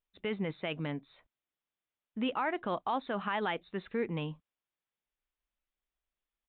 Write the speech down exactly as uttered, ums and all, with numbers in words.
business segments. The article also highlights the scrutiny.